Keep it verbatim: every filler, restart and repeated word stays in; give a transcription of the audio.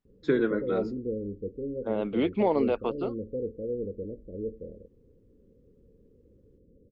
söylemek lazım. Ee, büyük mü onun deposu?